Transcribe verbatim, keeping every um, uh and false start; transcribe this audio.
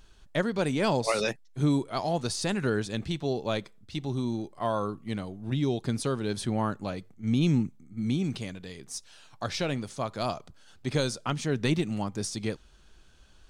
Everybody else, are they? who all the senators and people like people who are, you know, real conservatives who aren't like meme meme candidates are shutting the fuck up because I'm sure they didn't want this to get